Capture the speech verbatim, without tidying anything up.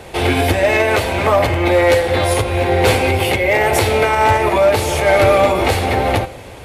There are moments you can't deny what's true.